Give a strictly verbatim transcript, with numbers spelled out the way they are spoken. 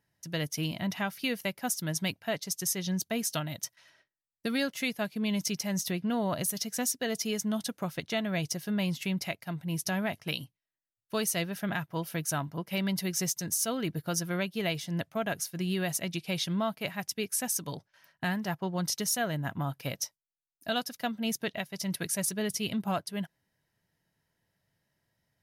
ability and how few of their customers make purchase decisions based on it. The real truth our community tends to ignore is that accessibility is not a profit generator for mainstream tech companies directly. VoiceOver from Apple, for example, came into existence solely because of a regulation that products for the U S education market had to be accessible, and Apple wanted to sell in that market. A lot of companies put effort into accessibility in part to enhance